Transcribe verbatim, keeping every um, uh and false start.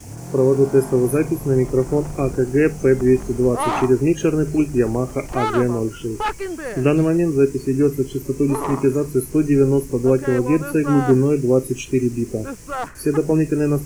Провожу тестовую запись на микрофон а ка гэ пэ двести двадцать через микшерный пульт Yamaha а гэ ноль шесть. В данный момент запись ведется с частотой дискретизации сто девяносто два килогерца и глубиной двадцать четыре бита. Все дополнительные настройки